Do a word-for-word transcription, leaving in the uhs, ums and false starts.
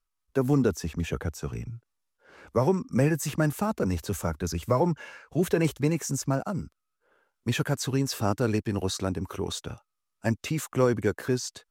Da wundert sich Mischa Kazerin. »Warum meldet sich mein Vater nicht?«, so fragt er sich. »Warum ruft er nicht wenigstens mal an?« Mischa Kazerins Vater lebt in Russland im Kloster. Ein tiefgläubiger Christ,